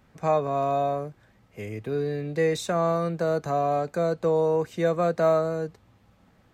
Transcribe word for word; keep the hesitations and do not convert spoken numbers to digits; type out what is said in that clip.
帕瓦黑顿的上的他个都希瓦达